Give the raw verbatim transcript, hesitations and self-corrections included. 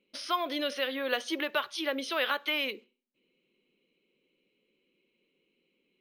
Sans dino sérieux, la cible est partie, la mission est ratée.